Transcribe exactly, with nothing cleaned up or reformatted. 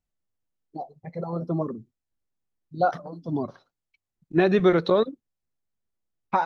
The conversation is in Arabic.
لا انت كده قلت مره. لا قلت مره. نادي بريطاني. حقق